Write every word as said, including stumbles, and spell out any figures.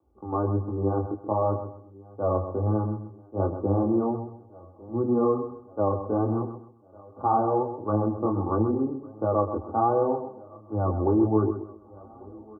Almighty Beatific Father, shout out to him. We have Daniel Munoz, shout out to Daniel. Kyle Ransom Rainey, shout out to Kyle. We have Wayward